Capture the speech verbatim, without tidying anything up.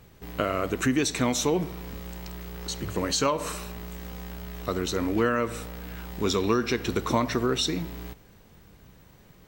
Uh, the previous council, speak for myself, others that I'm aware of, was allergic to the controversy.